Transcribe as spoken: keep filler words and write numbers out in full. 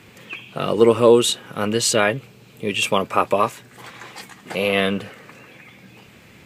uh, little hose on this side. You just want to pop off, and